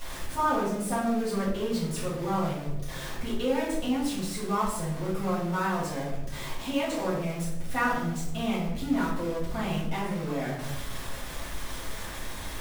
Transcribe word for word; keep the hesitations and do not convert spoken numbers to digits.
Flowers and summer resort agents were blowing. The errant answers to Lawson were growing milder. Hand organs, fountains, and pinochle were playing everywhere.